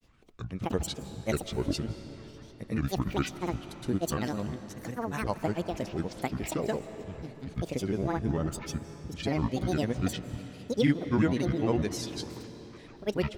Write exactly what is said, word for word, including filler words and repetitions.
You really know this. Which